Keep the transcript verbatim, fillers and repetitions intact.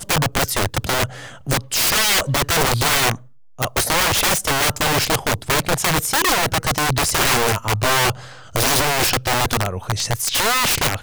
в тебе працює. Тобто, от що для тебе є основним щастям на твоєму шляху? Твої кінцеві цілі, наприклад, їх досягнення, або зрозуміло, що ти не туди рухаєшся. Чи шлях?